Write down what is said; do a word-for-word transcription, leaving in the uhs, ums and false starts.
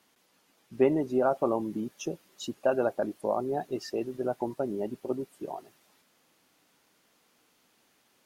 Venne girato a Long Beach, città della California e sede della compagnia di produzione.